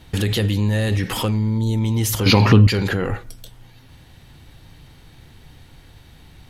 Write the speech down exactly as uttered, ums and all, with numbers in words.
de cabinet du Premier ministre Jean-Claude Juncker.